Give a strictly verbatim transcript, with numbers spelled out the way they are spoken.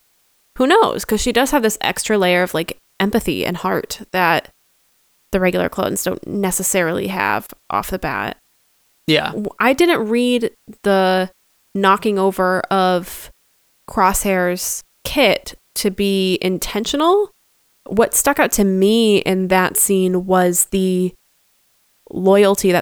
who knows? Because she does have this extra layer of like empathy and heart that the regular clones don't necessarily have off the bat. Yeah. I didn't read the knocking over of Crosshair's kit to be intentional. What stuck out to me in that scene was the loyalty that